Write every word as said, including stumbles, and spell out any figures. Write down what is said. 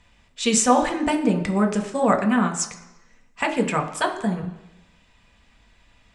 She saw him bending toward the floor and asked, "Have you dropped something?"